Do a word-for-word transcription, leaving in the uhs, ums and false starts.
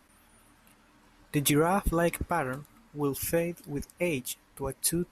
The giraffe-like pattern will fade with age to a two-tone.